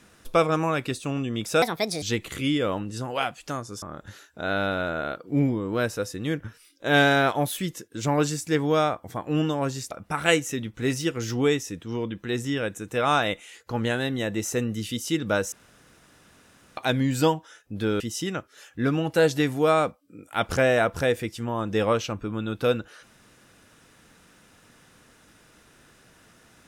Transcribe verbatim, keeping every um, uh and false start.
C'est pas vraiment la question du mixage. En fait, j'écris en me disant ouais putain ça, ça euh, ou ouais ça c'est nul. Euh, ensuite, j'enregistre les voix. Enfin, on enregistre. Pareil, c'est du plaisir. Jouer, c'est toujours du plaisir, et cetera. Et quand bien même il y a des scènes difficiles, bah c'est amusant de difficile. Le montage des voix, après, après effectivement un des rushs un peu monotones.